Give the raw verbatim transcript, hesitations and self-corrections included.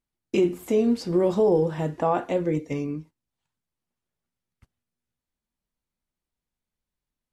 It seems Rahul had thought everything.